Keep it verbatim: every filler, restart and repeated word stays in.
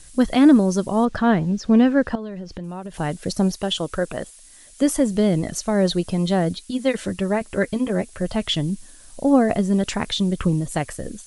With animals of all kinds, whenever color has been modified for some special purpose, this has been, as far as we can judge, either for direct or indirect protection, or as an attraction between the sexes.